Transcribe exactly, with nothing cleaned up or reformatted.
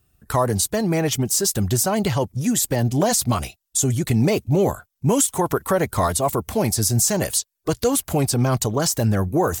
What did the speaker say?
card and spend management system designed to help you spend less money so you can make more. Most corporate credit cards offer points as incentives, but those points amount to less than their worth